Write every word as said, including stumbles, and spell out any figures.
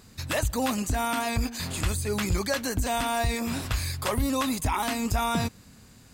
Let's go on time. You know say we no get the time. Curry no be time time.